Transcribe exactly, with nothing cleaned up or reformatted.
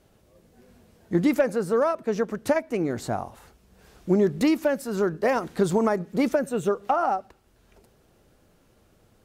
Your defenses are up because you're protecting yourself. When your defenses are down, because when my defenses are up,